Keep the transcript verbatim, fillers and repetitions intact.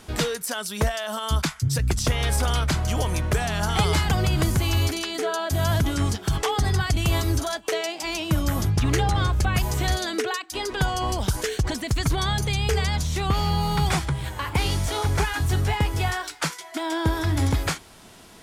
Good times we had, huh? Second chance, huh? You want me bad, huh? And I don't even see these other dudes all in my D Ms, but they ain't you. You know I'll fight till I'm black and blue, cause if it's one thing that's true, I ain't too proud to beg ya, nah, nah.